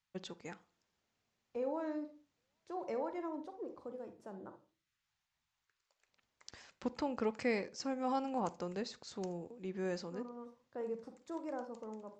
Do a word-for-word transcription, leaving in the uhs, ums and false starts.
어느 쪽이야? 애월 쪽, 애월이랑은 조금 거리가 있지 않나? 보통 그렇게 설명하는 것 같던데, 숙소 리뷰에서는? 아, 그러니까 이게 북쪽이라서 그런가